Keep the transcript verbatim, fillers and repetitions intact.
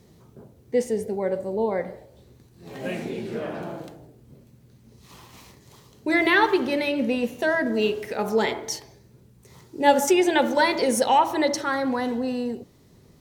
This is the word of the Lord. Thank you, God. We're now beginning the third week of Lent. Now, the season of Lent is often a time when we